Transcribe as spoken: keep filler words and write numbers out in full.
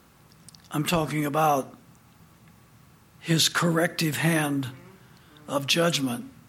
I'm talking about his corrective hand of judgment